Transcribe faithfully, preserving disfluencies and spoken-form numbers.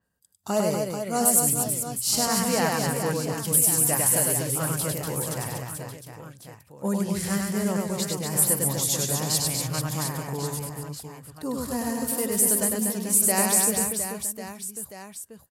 آره راست میگی. شهری افغانی که سیزده ساله آنکت پر کرد. اولی خنده را پشت دست مشت شدهش پنهان کرد و گفت دخترم فرستادن انگلیس درس بخون.